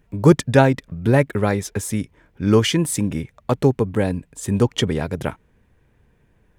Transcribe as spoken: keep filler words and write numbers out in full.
Good diet black rice ꯑꯁꯤ ꯂꯣꯁꯟꯁꯤꯡꯒꯤ ꯑꯇꯣꯞꯄ brand ꯁꯤꯟꯗꯣꯛꯆꯕ ꯌꯥꯒꯗ꯭ꯔꯥ?